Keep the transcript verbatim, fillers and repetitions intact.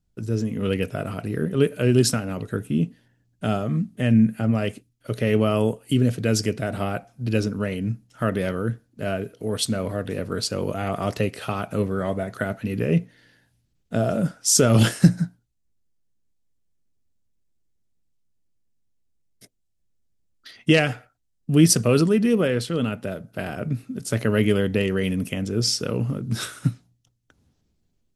It doesn't really get that hot here, at least not in Albuquerque. Um, and I'm like, okay, well, even if it does get that hot, it doesn't rain hardly ever, uh, or snow hardly ever. So I'll, I'll take hot over all that crap any day. Uh, so yeah, we supposedly do, but it's really not that bad. It's like a regular day rain in Kansas. So